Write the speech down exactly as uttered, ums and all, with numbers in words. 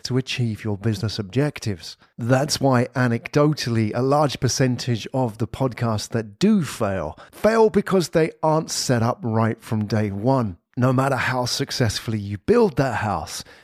to achieve your business objectives. That's why, anecdotally, a large percentage of the podcasts that do fail, fail because they aren't set up right from day one. No matter how successfully you build that house,